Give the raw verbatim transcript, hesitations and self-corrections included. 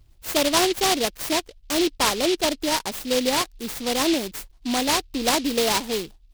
सर्वांचा रक्षक आणि पालनकर्त्या असलेल्या ईश्वरानेच मला तुला दिले आहे.